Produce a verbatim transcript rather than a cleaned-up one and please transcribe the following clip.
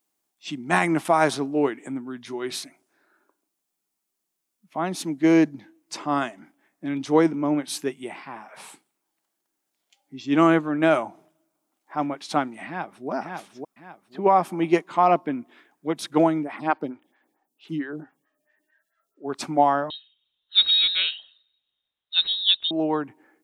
She magnifies the Lord in the rejoicing. Find some good time and enjoy the moments that you have. Because you don't ever know how much time you have left. Have, have. Too often we get caught up in what's going to happen here or tomorrow. Lord,